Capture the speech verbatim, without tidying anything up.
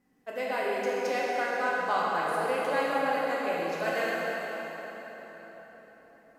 एखाद्या गाडयेचें चेंप काडपाक बापायचो रेट लायलो मरे त्या गॅरेजवाल्यान.